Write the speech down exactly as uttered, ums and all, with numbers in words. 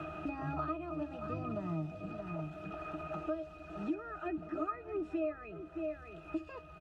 No, I don't really do much. But you're a garden fairy. fairy.